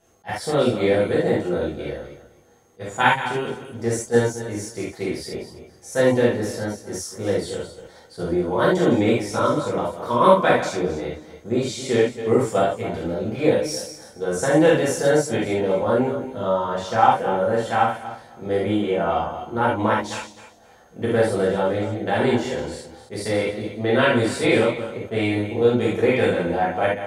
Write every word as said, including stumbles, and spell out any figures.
external gear with internal gear. Effective distance is decreasing, center distance is lesser. So we want to make some sort of compact unit. We should prefer internal gears. The center distance between uh, one uh, shaft and another shaft may be uh, not much, depends on the dimensions. We say it may not be zero, it may will be greater than that, but